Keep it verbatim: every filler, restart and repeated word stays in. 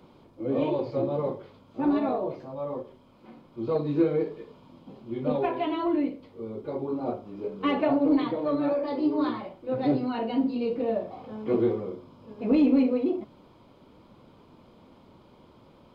Oui, oh, ça Maroc. Ça Maroc. Ça Maroc. Hoe zou die zeggen? Die nou... Questa canaulut. Caburnat, die zeggen. Ah, caburnat, come lo radinoir. Lo radinoir gantile creux. Oui, oui, oui.